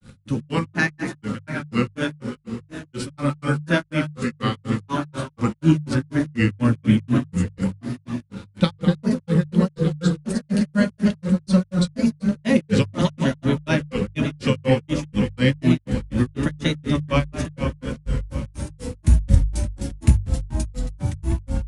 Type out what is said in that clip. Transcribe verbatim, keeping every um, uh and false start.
to one package. They're going to have with it. It's about one hundred seventy dollars, but each is fifty dollars. Doctor, thank you very much for so much space. Hey, it's a pleasure. We'd like to give you some donations. We appreciate the